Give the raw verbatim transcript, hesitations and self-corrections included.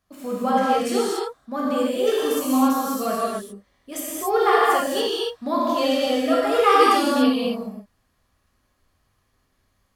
Football खेल्छु, म धेरै खुसी महसुस गर्छु। यस्तो लाग्छ कि म खेल खेल्नकै लागि जन्मिएको हुँ।